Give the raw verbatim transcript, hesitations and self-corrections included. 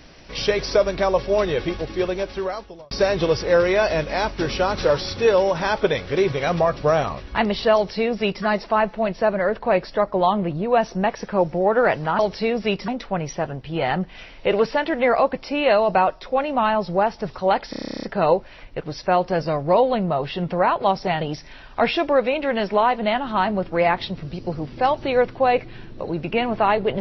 Shakes Southern California. People feeling it throughout the Los Angeles area, and aftershocks are still happening. Good evening. I'm Mark Brown. I'm Michelle Tuesday. Tonight's five point seven earthquake struck along the U S Mexico border at nine Tuesday, nine twenty-seven p m It was centered near Ocotillo, about twenty miles west of Calexico. It was felt as a rolling motion throughout Los Angeles. Our Shubha Ravindran is live in Anaheim with reaction from people who felt the earthquake, but we begin with eyewitness